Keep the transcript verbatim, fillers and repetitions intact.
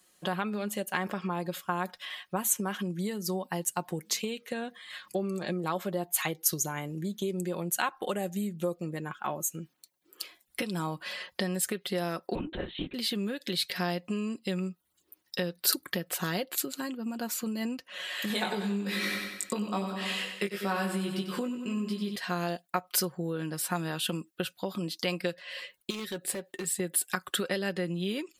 Da haben wir uns jetzt einfach mal gefragt, was machen wir so als Apotheke, um im Laufe der Zeit zu sein? Wie geben wir uns ab oder wie wirken wir nach außen? Genau, denn es gibt ja unterschiedliche Möglichkeiten, im äh, Zug der Zeit zu sein, wenn man das so nennt, ja. um, um auch äh, quasi die Kunden digital abzuholen. Das haben wir ja schon besprochen. Ich denke, E-Rezept ist jetzt aktueller denn je.